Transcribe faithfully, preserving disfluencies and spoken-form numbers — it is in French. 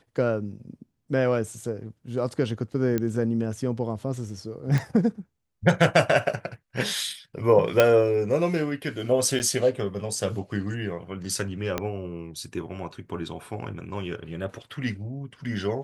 Comme, mais ouais, c'est ça. J- En tout cas, j'écoute pas des, des animations pour enfants, ça c'est sûr. Bon, bah, euh, non, non, mais oui, que, non, c'est c'est vrai que maintenant ça a beaucoup évolué, hein. Le dessin animé avant, on- c'était vraiment un truc pour les enfants, et maintenant il y, a- il y en a pour tous les goûts, tous les genres.